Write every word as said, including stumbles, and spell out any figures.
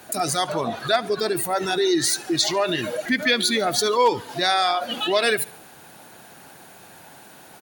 has happened. Dangote refinery is, is running. P P M C have said, oh, they are already